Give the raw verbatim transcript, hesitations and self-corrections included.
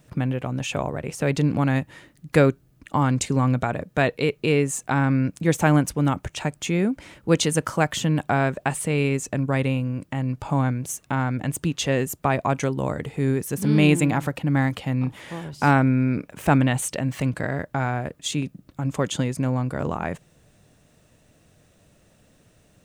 recommended on the show already, so I didn't want to go on too long about it. But it is um, Your Silence Will Not Protect You, which is a collection of essays and writing and poems um, and speeches by Audre Lorde, who is this amazing mm. African-American um, feminist and thinker. Uh, she unfortunately is no longer alive.